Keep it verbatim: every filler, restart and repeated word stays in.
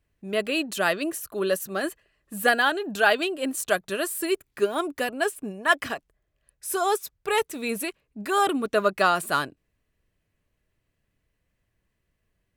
مےٚ گٔیہ ڈرایونگ سکولس منٛز زنانہٕ ڈرایونگ انسٹرکٹرس سۭتۍ کٲم کرنس نكہت۔ سۄ ٲس پرٛیتھ وز غیر متوقع آسان۔